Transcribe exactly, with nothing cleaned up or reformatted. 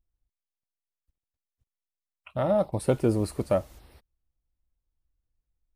Ah, com certeza vou escutar.